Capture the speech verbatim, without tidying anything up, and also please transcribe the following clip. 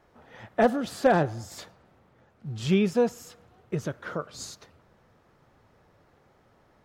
ever says Jesus is accursed.